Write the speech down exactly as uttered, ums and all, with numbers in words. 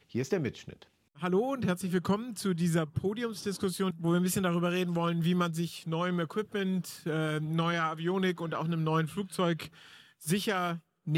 Hier ist der Mitschnitt. Hallo und herzlich willkommen zu dieser Podiumsdiskussion, wo wir ein bisschen darüber reden wollen, wie man sich neuem Equipment, äh, neuer Avionik und auch einem neuen Flugzeug sicher